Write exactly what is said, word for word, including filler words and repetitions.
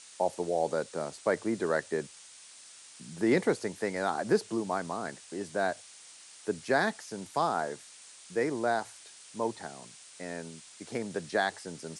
Off the Wall that uh, Spike Lee directed. The interesting thing, and I, this blew my mind, is that the Jackson Five, they left Motown and became the Jacksons and